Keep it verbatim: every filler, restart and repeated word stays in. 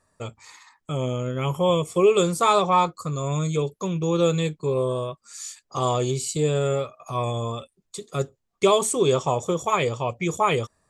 呃，然后佛罗伦萨的话，可能有更多的那个，呃，一些呃，这呃，雕塑也好，绘画也好，壁画也好。